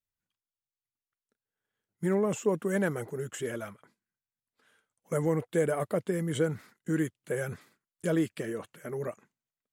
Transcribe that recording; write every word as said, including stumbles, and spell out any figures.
Minulla on suotu enemmän kuin yksi elämä. Olen voinut tehdä akateemisen, yrittäjän ja liikkeenjohtajan uran.